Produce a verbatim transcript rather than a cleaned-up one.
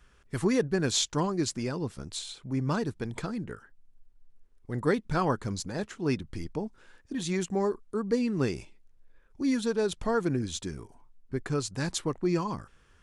If we had been as strong as the elephants, we might have been kinder. When great power comes naturally to people, it is used more urbanely. We use it as parvenus do, because that's what we are.